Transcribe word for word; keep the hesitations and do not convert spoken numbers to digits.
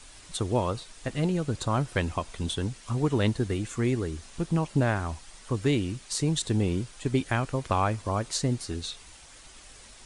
As it was, at any other time, friend Hopkinson, I would lend to thee freely, but not now, for thee seems to me to be out of thy right senses.